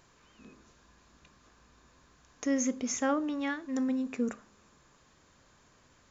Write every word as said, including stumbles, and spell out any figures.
ты записал меня на маникюр